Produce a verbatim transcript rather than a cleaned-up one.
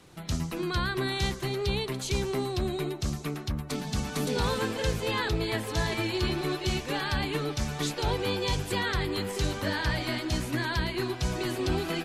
Мама, это ни к чему. Снова к друзьям я своим убегаю. Что меня тянет сюда, я не знаю. Без музыки